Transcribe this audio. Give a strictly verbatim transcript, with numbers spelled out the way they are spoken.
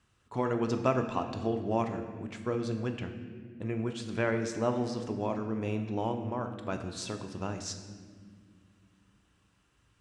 Corner was a butter pot to hold water, which froze in winter, and in which the various levels of the water remained long marked by those circles of ice.